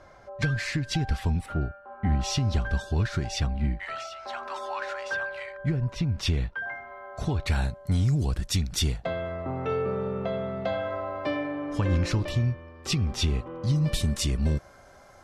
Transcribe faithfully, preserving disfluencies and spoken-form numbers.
让世界的丰富与信仰的活水相遇，与信仰的活水相遇。愿境界扩展你我的境界。欢迎收听境界音频节目。